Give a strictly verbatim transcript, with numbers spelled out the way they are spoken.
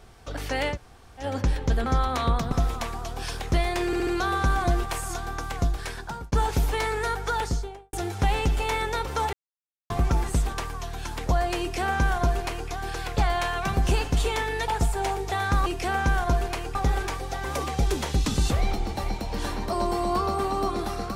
fail, but I'm on. Been months of buffing the bushes and faking the butterflies. Wake up, yeah, I'm kicking the castle down. Wake up, ooh.